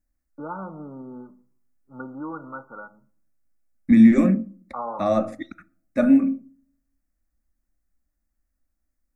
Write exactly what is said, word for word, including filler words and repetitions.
يعني مليون مثلا. مليون. اه. اه في. طب